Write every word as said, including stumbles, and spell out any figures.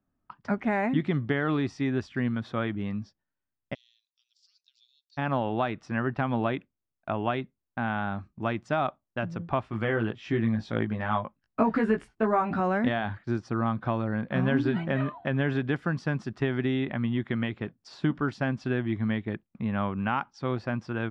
Okay. You can barely see the stream of soybeans. And panel of lights, and every time a light a light uh, lights up, that's mm-hmm. a puff of air that's shooting a soybean out. Oh, because it's the wrong color? Yeah, because it's the wrong color. And, and oh, there's a and, and there's a different sensitivity. I mean, you can make it super sensitive. You can make it, you know, not so sensitive.